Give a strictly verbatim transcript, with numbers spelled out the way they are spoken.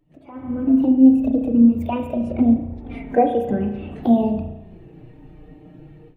Travel more than ten minutes to get to the nearest gas station, I mean, grocery store, and